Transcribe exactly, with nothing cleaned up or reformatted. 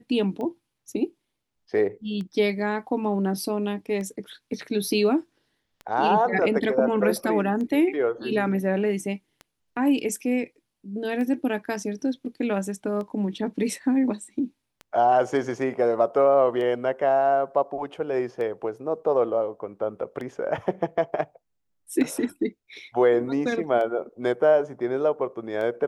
tiempo, ¿sí? Sí. Y llega como a una zona que es ex- exclusiva y ella Anda, te entra como a un quedaste al restaurante principio, y la sí. mesera le dice, ay, es que no eres de por acá, ¿cierto? Es porque lo haces todo con mucha prisa, algo así. Ah, sí, sí, sí, que el vato bien acá, papucho, le dice, pues no todo lo hago con tanta prisa. Sí, sí, sí. Sí me acuerdo. Buenísima, ¿no? Neta, si tienes la oportunidad de